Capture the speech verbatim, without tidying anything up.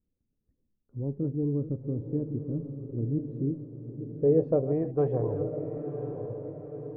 Com altres llengües afroasiàtiques, l'egipci feia servir dos gèneres.